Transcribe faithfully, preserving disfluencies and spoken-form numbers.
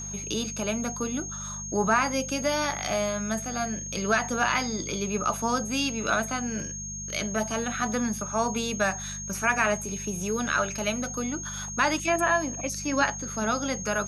في ايه الكلام ده كله. وبعد كده آه، مثلا الوقت بقى اللي بيبقى فاضي بيبقى مثلا بكلم حد من صحابي، ب- بتفرج على تلفزيون او الكلام ده كله. بعد كده بقى مبيبقاش في وقت فراغ للدرجة